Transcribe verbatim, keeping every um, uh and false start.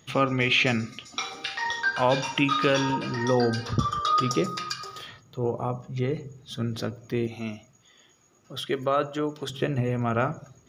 Formation optical lobe, ठीक है, तो आप ये सुन सकते हैं। उसके बाद जो क्वेश्चन है हमारा